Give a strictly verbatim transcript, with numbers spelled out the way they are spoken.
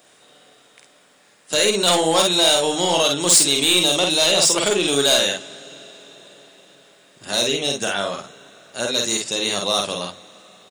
فإنه ولى أمور المسلمين من لا يصلح للولاية. هذه من الدعاوى التي يفتريها الرافضة.